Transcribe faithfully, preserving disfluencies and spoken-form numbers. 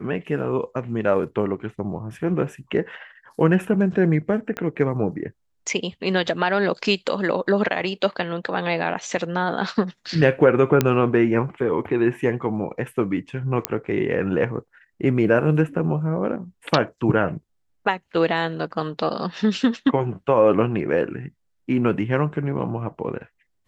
me he quedado admirado de todo lo que estamos haciendo, así que honestamente de mi parte creo que vamos bien. Sí, y nos llamaron loquitos, lo- los raritos que nunca van a llegar a hacer nada. Me acuerdo cuando nos veían feo que decían como estos bichos no creo que lleguen lejos. Y mira dónde estamos ahora, facturando Facturando con todo. con todos los niveles. Y nos dijeron que no íbamos a poder.